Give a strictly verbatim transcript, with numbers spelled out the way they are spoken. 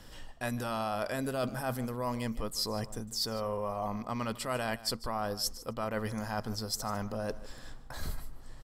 and uh, ended up having the wrong input selected. So um, I'm gonna try to act surprised about everything that happens this time, but